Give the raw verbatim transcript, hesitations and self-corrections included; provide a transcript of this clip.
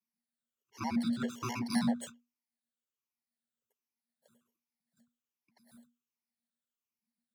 How did you find out?